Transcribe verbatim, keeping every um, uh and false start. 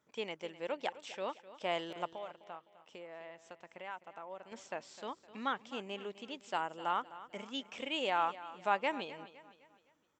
tiene del vero ghiaccio, che è la porta che è stata creata da Horn stesso, ma che nell'utilizzarla ricrea vagamente